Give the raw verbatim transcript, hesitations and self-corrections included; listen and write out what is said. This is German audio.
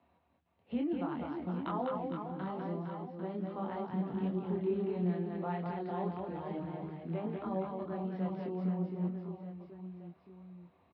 Hinweis von außen, also wenn Frau Altmann ihre Kolleginnen weiter laut bleiben, wenn auch Organisationen